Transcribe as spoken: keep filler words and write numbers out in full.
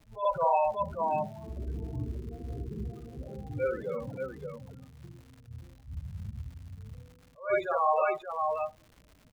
Fuck off, fuck off. There we go, there we go. Alright, y'all, alright, y'all.